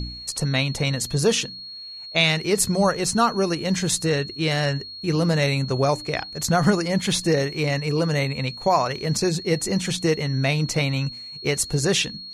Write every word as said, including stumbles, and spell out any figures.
to maintain its position. And it's more, it's not really interested in eliminating the wealth gap. It's not really interested in eliminating inequality. It's, it's interested in maintaining its position.